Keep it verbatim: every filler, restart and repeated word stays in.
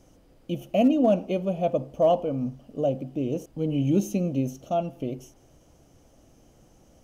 If anyone ever have a problem like this when you're using these configs,